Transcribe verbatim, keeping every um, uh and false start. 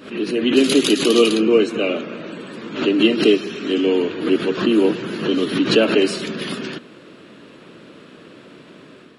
Es evidente que todo el mundo está pendiente de lo deportivo, de los fichajes